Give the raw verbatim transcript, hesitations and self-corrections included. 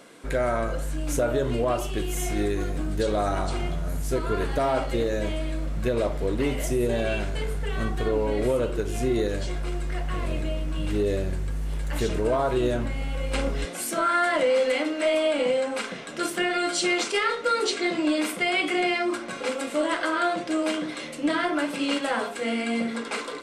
Ca să avem oaspeți de la securitate, de la poliție, într-o oră târzie de februarie. Soarele meu, tu strălucești atunci când este greu, unul fără altul n-ar mai fi la fel.